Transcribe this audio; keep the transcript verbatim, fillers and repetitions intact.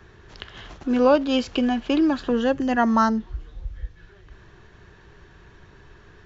мелодия из кинофильма служебный роман